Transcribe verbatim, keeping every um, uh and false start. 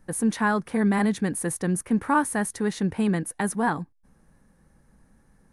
Some childcare management systems can process tuition payments as well.